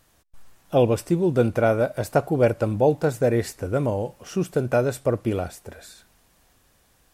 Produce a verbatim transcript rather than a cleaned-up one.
El vestíbul d'entrada està cobert amb voltes d'aresta de maó sustentades per pilastres.